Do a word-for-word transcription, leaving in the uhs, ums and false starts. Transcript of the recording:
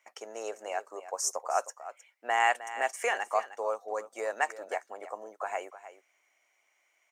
neki név nélkül posztokat, mert, mert félnek attól, hogy megtudják mondjuk a munkahelyük